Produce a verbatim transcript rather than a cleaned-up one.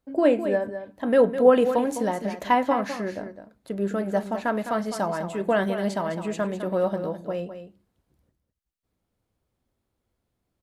柜子它没有玻璃封起来，它是开放式的，就比如说你在放上面放一些小玩具，过两天那个小玩具上面就会有很多灰。